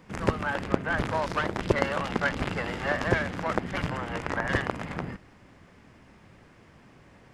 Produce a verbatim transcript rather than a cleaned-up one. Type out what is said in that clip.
Last ones, I call Frankie K O and Frankie Kitty. They're, they're important people in this matter.